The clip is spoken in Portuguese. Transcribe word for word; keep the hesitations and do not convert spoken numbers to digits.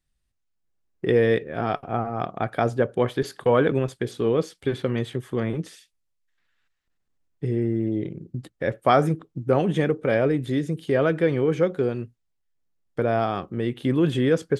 É, a, a, a casa de aposta escolhe algumas pessoas, principalmente influentes, e é, fazem, dão dinheiro para ela e dizem que ela ganhou jogando, para meio que iludir as pessoas